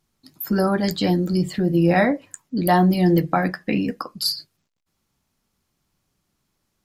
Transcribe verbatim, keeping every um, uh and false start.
Floated gently through the air, landing on the parked vehicles.